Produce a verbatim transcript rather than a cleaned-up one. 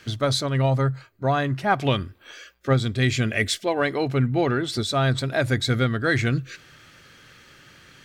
Best-selling author Bryan Caplan. Presentation Exploring Open Borders, the Science and Ethics of Immigration.